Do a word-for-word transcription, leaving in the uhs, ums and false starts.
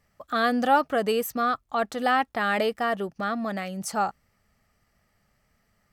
आन्ध्र प्रदेशमा अट्ला टाढेका रूपमा मनाइन्छ।